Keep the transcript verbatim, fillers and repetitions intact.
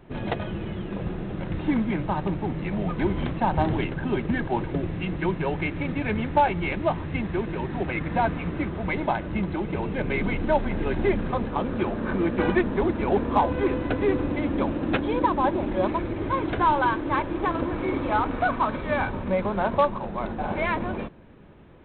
幸运大赠送节目由以下单位特约播出。金九九给天津人民拜年了！金九九祝每个家庭幸福美满。金九九愿每位消费者健康长久，喝酒认九九，好运天天有。知道保险格吗？太知道了，炸鸡夏洛特芝士饼更好吃，美国南方口味。谁爱收听？